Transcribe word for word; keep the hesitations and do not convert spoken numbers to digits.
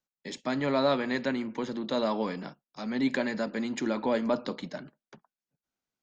Espainola da benetan inposatuta dagoena, Amerikan eta penintsulako hainbat tokitan.